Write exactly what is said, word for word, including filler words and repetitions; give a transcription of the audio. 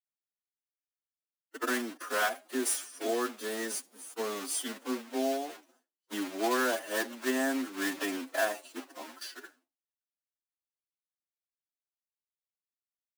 During practice four days before the Super Bowl, he wore a headband reading acupuncture.